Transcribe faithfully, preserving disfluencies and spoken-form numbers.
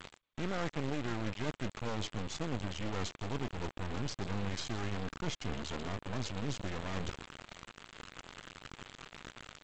The American leader rejected calls from some of his U S political opponents that only Syrian Christians and not Muslims be allowed to